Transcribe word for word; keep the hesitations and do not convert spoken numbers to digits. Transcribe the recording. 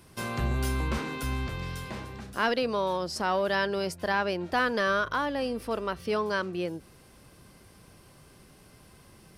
Abrimos ahora nuestra ventana a la información ambiental.